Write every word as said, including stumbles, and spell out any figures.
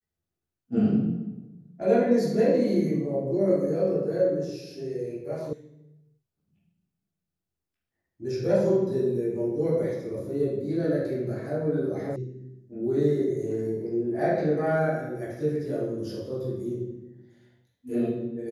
إمم. انا بالنسبه لي موضوع الرياضه ده مش باخد مش باخد الموضوع باحترافيه كبيره، لكن بحاول احافظ. والاكل مع الاكتيفيتي او النشاطات الايه إمم.